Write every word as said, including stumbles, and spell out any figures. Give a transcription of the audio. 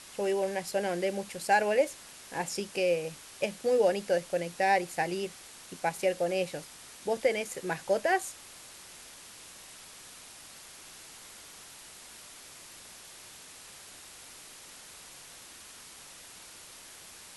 Yo vivo en una zona donde hay muchos árboles, así que es muy bonito desconectar y salir y pasear con ellos. ¿Vos tenés mascotas?